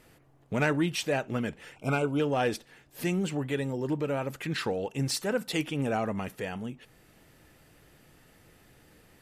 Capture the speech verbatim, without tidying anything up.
When I reached that limit and I realized things were getting a little bit out of control, instead of taking it out on my family,